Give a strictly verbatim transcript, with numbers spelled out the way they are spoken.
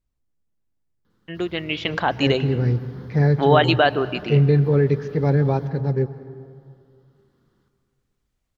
To generation खाती रही। Exactly भाई। खैर वो छोड़ो, वाली बात होती थी। इंडियन पॉलिटिक्स के बारे में बात करना